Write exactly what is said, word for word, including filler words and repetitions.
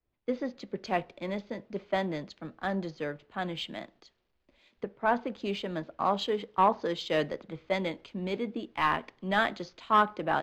This is to protect innocent defendants from undeserved punishment. The prosecution must also, also show that the defendant committed the act, not just talked about